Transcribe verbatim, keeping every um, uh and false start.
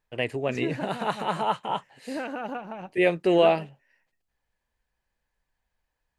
ในทุกวันนี้ เตรียมตัว